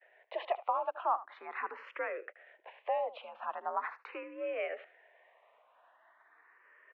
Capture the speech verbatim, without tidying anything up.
Just at five o'clock, she had had a stroke, the third she has had in the last two years.